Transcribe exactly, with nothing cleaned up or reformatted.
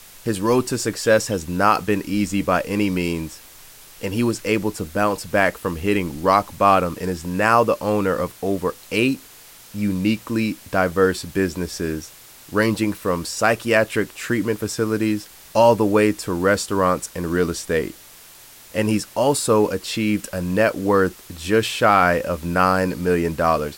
His road to success has not been easy by any means, and he was able to bounce back from hitting rock bottom and is now the owner of over eight uniquely diverse businesses, ranging from psychiatric treatment facilities all the way to restaurants and real estate. And he's also achieved a net worth just shy of nine million dollars.